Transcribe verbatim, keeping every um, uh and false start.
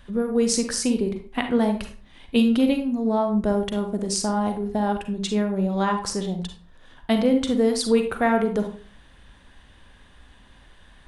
where we succeeded, at length, in getting the longboat over the side without material accident, and into this we crowded the